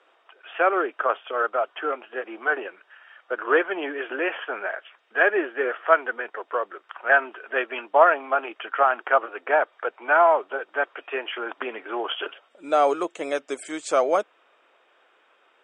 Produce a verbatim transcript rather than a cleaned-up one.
salary costs are about two hundred eighty million, but revenue is less than that. That is their fundamental problem. And they've been borrowing money to try and cover the gap, but now that, that potential has been exhausted. Now, looking at the future, what